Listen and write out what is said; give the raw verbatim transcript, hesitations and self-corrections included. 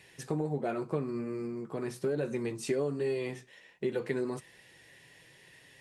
es como jugaron con, con esto de las dimensiones y lo que nos